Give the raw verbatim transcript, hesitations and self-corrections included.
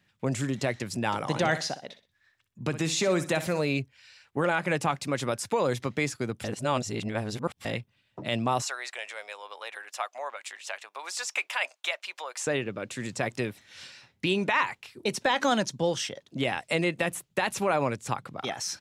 when True Detective's not on. The dark side. But this show is definitely, we're not going to talk too much about spoilers, but basically the it's now on stage and you have his birthday. And Miles Surrey is going to join me a little bit later to talk more about True Detective. But it was just to kind of get people excited about True Detective being back. It's back on its bullshit. Yeah, and it, that's that's what I want to talk about. Yes.